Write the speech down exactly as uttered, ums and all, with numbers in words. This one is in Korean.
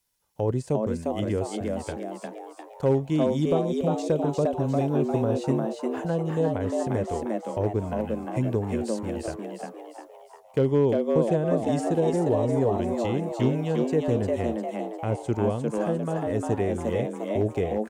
어리석은, 어리석은 일이었습니다. 일이었습니다. 더욱이 이방 통치자들과 동맹을 금하신 하나님의 말씀에도 어긋나는 행동이었습니다. 결국 호세아는 이스라엘의 왕위에 오른 지 육 년째 되는 해 아수르 왕 살만 에셀에 의해 옥에